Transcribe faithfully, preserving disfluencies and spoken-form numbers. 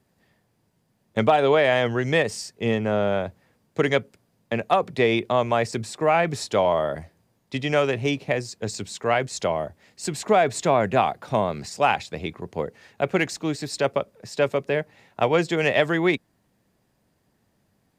And by the way, I am remiss in uh, putting up an update on my Subscribestar. Did you know that Hake has a Subscribestar? Subscribestar.com slash the Hake Report. I put exclusive stuff up, stuff up there. I was doing it every week.